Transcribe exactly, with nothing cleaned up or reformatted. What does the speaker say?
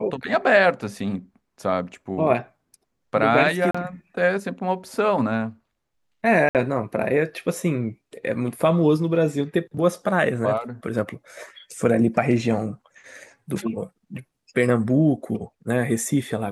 tô bem aberto, assim, sabe? Ó, Tipo, lugares praia que. é sempre uma opção, né? É, não, praia, tipo assim, é muito famoso no Brasil ter boas praias, né? Claro. Por exemplo, se for ali pra região do, de Pernambuco, né? Recife,